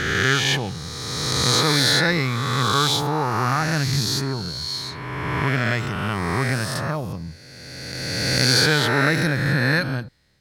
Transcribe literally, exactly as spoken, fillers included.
So he's saying in verse four, we're not going to conceal this. We're going to make it known. We're going to tell them. And he says we're making a commitment